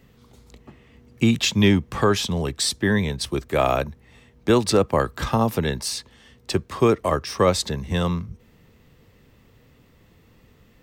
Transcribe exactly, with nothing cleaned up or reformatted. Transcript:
Each new personal experience with God builds up our confidence to put our trust in Him.